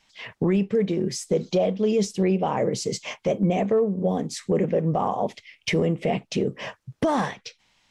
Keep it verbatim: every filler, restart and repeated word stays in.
reproduce the deadliest three viruses that never once would have evolved to infect you. But